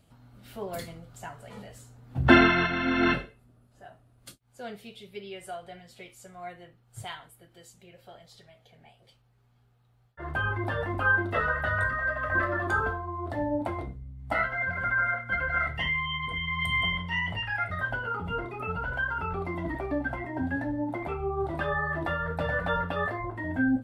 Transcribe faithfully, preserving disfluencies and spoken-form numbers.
full organ sounds like this. So, so in future videos I'll demonstrate some more of the sounds that this beautiful instrument can make.